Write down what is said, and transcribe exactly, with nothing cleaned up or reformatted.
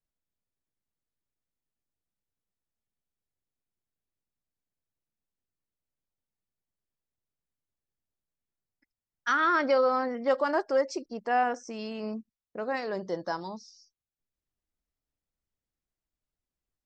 Ah, yo, yo cuando estuve chiquita, sí, creo que lo intentamos.